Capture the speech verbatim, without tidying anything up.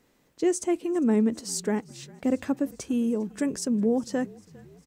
Just taking a moment to stretch, get a cup of tea or drink some water,